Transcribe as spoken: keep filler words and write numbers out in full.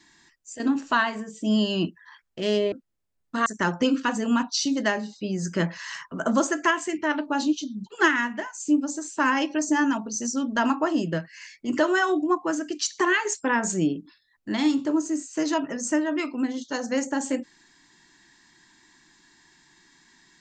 Você não faz assim, passa, tá, eu tenho que fazer uma atividade física. Você está sentada com a gente do nada, assim, você sai e fala assim, ah, não, preciso dar uma corrida. Então, é alguma coisa que te traz prazer, né? Então, assim, você já, você já viu como a gente às vezes está